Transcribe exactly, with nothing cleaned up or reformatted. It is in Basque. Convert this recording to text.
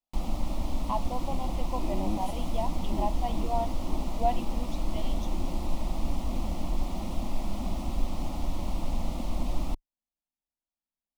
Atzoko norteko pelotarrila irratsaioan munduari buruz hitz egin zuten.